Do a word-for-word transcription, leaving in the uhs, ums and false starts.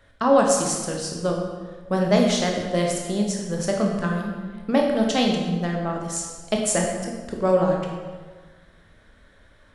Our sisters, though, when they shed their skins the second time, make no change in their bodies, except to grow larger.